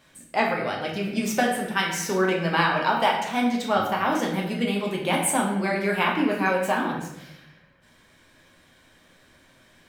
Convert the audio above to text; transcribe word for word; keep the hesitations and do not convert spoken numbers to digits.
everyone? Like you, you've spent some time sorting them out. Of that ten to twelve thousand, have you been able to get some where you're happy with how it sounds?